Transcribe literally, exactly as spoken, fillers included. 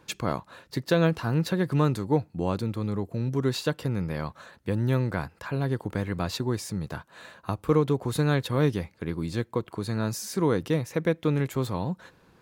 싶어요. 직장을 당차게 그만두고 모아둔 돈으로 공부를 시작했는데요. 몇 년간 탈락의 고배를 마시고 있습니다. 앞으로도 고생할 저에게 그리고 이제껏 고생한 스스로에게 세뱃돈을 줘서